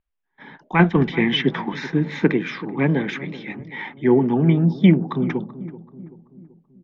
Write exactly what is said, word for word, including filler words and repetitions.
官凤田是土司赐给蜀官的水田，由农民义务耕种。